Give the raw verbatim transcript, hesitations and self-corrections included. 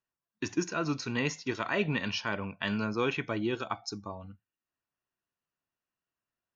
Es ist also zunächst ihre eigene Entscheidung, eine solche Barriere abzubauen.